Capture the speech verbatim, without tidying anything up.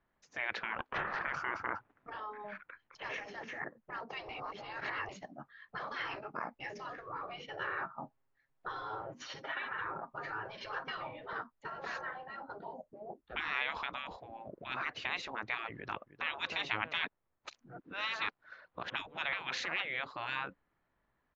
这个车了。然后确实确实，然后对那个挺有杀心的。然后还有一个吧，别做什么危险的爱好。嗯，其他的或者你喜欢钓鱼吗？加拿大那儿应该有很多湖，对吧？哎，有很多湖，我还挺喜欢钓鱼的，但是我挺喜欢钓那些我上我那个鲨鱼和